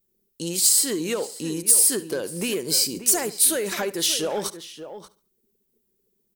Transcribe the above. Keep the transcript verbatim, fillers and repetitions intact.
一次又一次的练习，在最嗨的时候